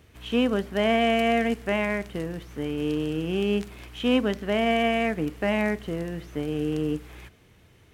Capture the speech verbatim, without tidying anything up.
She was very fair to see. She was very fair to see.